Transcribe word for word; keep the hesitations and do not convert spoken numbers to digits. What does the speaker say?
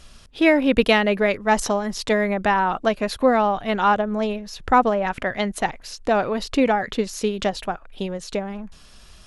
Here he began a great wrestle and stirring about, like a squirrel in autumn leaves, probably after insects, though it was too dark to see just what he was doing.